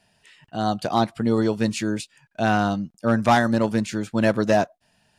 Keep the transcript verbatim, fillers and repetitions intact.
um, to entrepreneurial ventures um, or environmental ventures whenever that